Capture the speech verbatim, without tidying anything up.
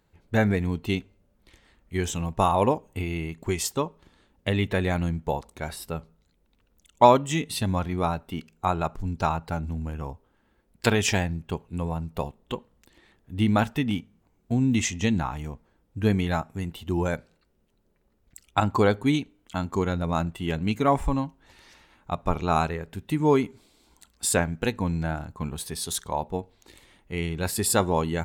Benvenuti, io sono Paolo e questo è l'Italiano in Podcast. Oggi siamo arrivati alla puntata numero trecentonovantotto di martedì undici gennaio duemilaventidue. Ancora qui, ancora davanti al microfono, a parlare a tutti voi, sempre con, con lo stesso scopo e la stessa voglia